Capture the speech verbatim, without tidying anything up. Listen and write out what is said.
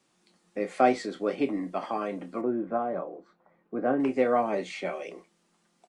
Their faces were hidden behind blue veils, with only their eyes showing.